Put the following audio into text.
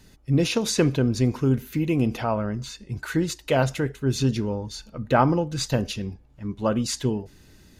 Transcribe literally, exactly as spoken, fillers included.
Initial symptoms include feeding intolerance, increased gastric residuals, abdominal distension, and bloody stool.